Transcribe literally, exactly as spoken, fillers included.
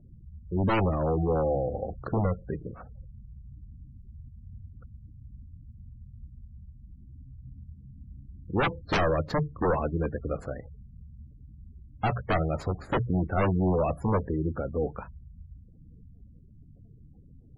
色が重くなってきます。ウォッチャーはチェックを始めてください。アクターが即席に体重を集めているかどうか。